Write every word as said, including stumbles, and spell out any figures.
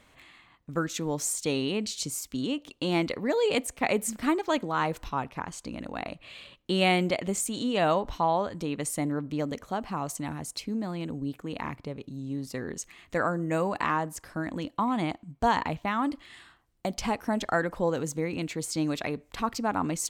virtual stage to speak. And really, it's it's kind of like live podcasting in a way. And the C E O, Paul Davison, revealed that Clubhouse now has two million weekly active users. There are no ads currently on it, but I found a TechCrunch article that was very interesting, which I talked about on my